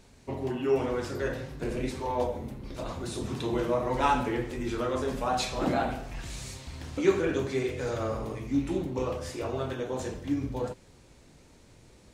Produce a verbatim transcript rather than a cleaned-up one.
Coglione, questo che preferisco a questo punto quello arrogante che ti dice la cosa in faccia magari. Io credo che uh, YouTube sia una delle cose più importanti